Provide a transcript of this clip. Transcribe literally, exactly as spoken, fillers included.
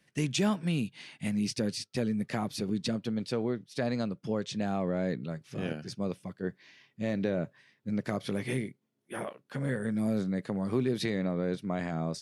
They jumped me. And he starts telling the cops that we jumped him. And so we're standing on the porch now, right? Like, fuck, yeah. this motherfucker. And uh, then the cops are like, hey, yo, come here. You know, and they come on, who lives here? And all that, it's my house.